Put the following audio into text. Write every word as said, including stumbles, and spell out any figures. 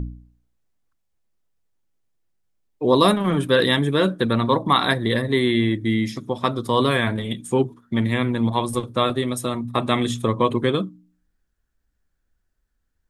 والله انا مش ب... يعني مش برتب، انا بروح مع اهلي. اهلي بيشوفوا حد طالع يعني فوق من هنا من المحافظه بتاعتي، مثلا حد عامل اشتراكات وكده.